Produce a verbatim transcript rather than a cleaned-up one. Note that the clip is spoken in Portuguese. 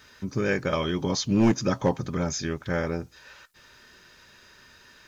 Muito legal. Eu gosto muito da Copa do Brasil, cara.